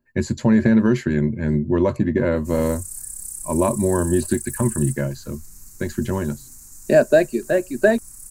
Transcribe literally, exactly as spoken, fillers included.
it's the twentieth anniversary, and, and we're lucky to have uh, a lot more music to come from you guys. So thanks for joining us. Yeah, thank you. Thank you. Thank you.